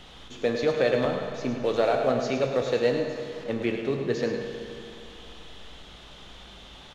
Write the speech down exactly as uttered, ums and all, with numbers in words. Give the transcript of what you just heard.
suspensió ferma s'imposarà quan siga procedent en virtut de sentència.